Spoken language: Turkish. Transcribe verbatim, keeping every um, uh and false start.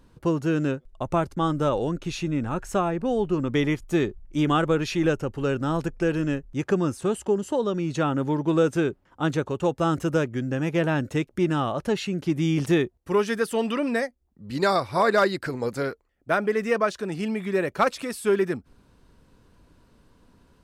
yapıldığını, apartmanda on kişinin hak sahibi olduğunu belirtti. İmar barışıyla tapularını aldıklarını, yıkımın söz konusu olamayacağını vurguladı. Ancak o toplantıda gündeme gelen tek bina Ataş'ınki değildi. Projede son durum ne? Bina hala yıkılmadı. Ben belediye başkanı Hilmi Güler'e kaç kez söyledim.